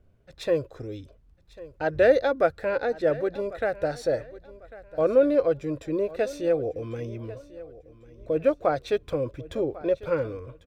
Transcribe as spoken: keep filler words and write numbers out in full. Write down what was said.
kyɛn kuro yi. Adai Abaka agye abɔdin krataa sɛ ɔno ne ɔdwontoni kɛseɛ wɔ ɔman yi mu. Kwadwo Kwakye tɔn pito ne paano.